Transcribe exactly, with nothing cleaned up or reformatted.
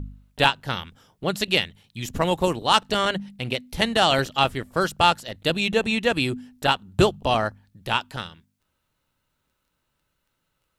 dot com. Once again, use promo code LOCKEDON and get ten dollars off your first box at w w w dot built bar dot com.